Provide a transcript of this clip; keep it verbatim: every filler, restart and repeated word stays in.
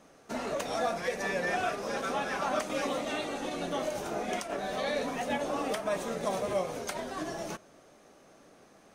ไปชื่อต่อตลอด